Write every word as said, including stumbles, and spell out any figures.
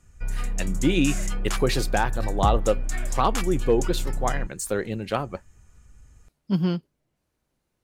And B, it pushes back on a lot of the probably bogus requirements that are in a job. Mm-hmm.